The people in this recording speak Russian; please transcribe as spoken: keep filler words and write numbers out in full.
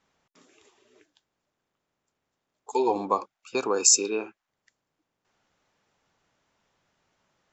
коломбо первая серия